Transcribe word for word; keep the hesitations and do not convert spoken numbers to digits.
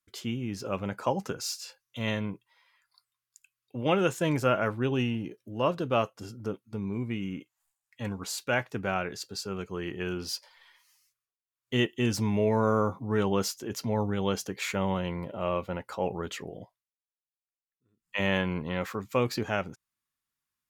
expertise of an occultist. And one of the things I really loved about the, the, the movie and respect about it specifically is it is more realistic. It's more realistic showing of an occult ritual. And, you know, for folks who haven't,